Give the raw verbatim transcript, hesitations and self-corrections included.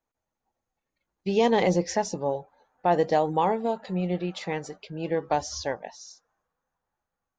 Vienna is accessible by the Delmarva Community Transit commuter bus service.